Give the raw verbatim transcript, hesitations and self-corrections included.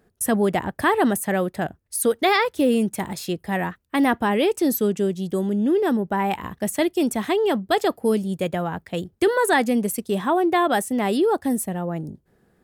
saboda a kare masarautar. So ɗaya ake yin ta a shekara. Ana faretin sojoji domin nuna mubaya'a ga sarkin ta hanyar baje koli da dawakai. Duk mazajen da suke hawan daba suna yi wa kansu rawani.